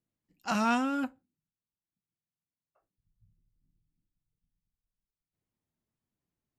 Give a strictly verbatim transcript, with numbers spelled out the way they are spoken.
А?